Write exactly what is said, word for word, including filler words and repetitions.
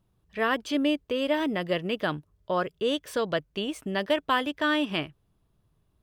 राज्य में तेरह नगर निगम और एक सौ बत्तीस नगरपालिकाएँ हैं।